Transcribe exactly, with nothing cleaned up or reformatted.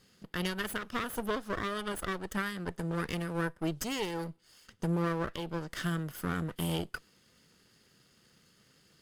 I know that's not possible for all of us all the time, but the more inner work we do, the more we're able to come from a